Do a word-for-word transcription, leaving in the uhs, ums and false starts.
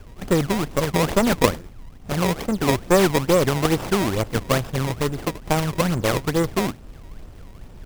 They do so for Summerpoint, and they simply throw the dead into the sea after flashing the thirty-six pound cannonball for their feet.